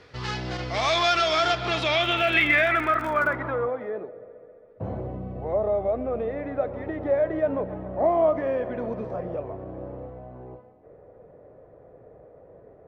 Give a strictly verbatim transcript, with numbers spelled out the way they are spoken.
ಅವನ ವರಪ್ರಸಾದದಲ್ಲಿ ಏನು ಮರ್ಮವಡಗಿದೆಯೋ ಏನು? ವರವನ್ನು ನೀಡಿದ ಕಿಡಿಗೇಡಿಯನ್ನು ಹಾಗೆ ಬಿಡುವುದು ಸರಿಯಲ್ಲ.